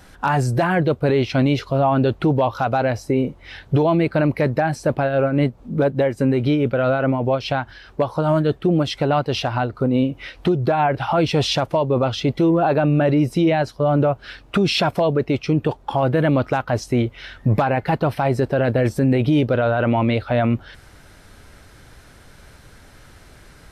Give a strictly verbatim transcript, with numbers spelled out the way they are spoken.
از درد و پریشانیش خداوند تو با خبر هستی. دعا میکنم که دست پدرانه در زندگی برادر ما باشه و خداوند تو مشکلاتش حل کنی، تو دردهایش شفا ببخشی، تو اگر مریضی از خداوند تو شفا بدی، چون تو قادر مطلق هستی. برکت و فیضت را در زندگی برادر ما میخوایم.